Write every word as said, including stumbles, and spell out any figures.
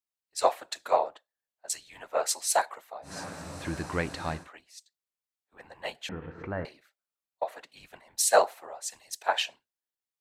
is offered to God as a universal sacrifice through the great high priest, who in the nature of a slave offered even himself for us in his passion,